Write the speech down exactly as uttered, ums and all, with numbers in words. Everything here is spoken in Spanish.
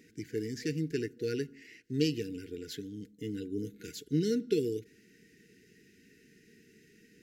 diferencias intelectuales mellan la relación en algunos casos, no en todos.